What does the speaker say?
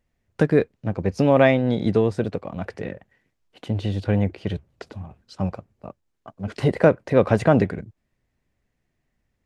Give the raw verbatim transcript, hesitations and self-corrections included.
全くなんか別のラインに移動するとかはなくて、一日中鶏肉切るってのは寒かった。あなんか手、手が、手がかじかんでくる。